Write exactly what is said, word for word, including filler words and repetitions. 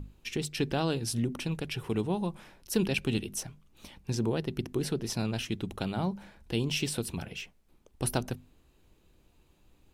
Щось читали з Любченка чи Хвильового, цим теж поділіться. Не забувайте підписуватися на наш ютуб канал та інші соцмережі. Поставте